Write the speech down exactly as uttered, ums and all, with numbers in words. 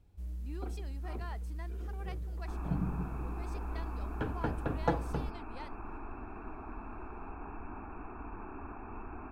뉴욕시 의회가 지난 팔월에 통과시킨 노벨식당 영구화 조례안 시행을 위한